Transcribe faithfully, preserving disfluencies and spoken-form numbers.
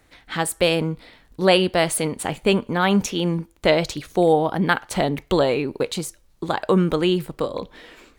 has been Labour since, I think, nineteen thirty-four, and that turned blue, which is like unbelievable.